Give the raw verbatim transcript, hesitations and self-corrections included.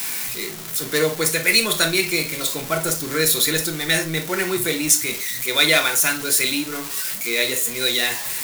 Eh, pero pues te pedimos también que, que nos compartas tus redes sociales. Esto me, me pone muy feliz que, que vaya avanzando ese libro, que hayas tenido ya